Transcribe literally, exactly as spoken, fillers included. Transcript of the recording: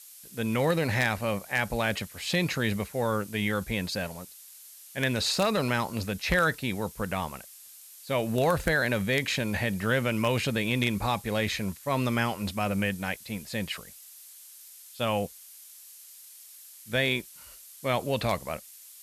the northern half of Appalachia for centuries before the European settlements. And in the southern mountains, the Cherokee were predominant. So warfare and eviction had driven most of the Indian population from the mountains by the mid-nineteenth century. So they, well, we'll talk about it.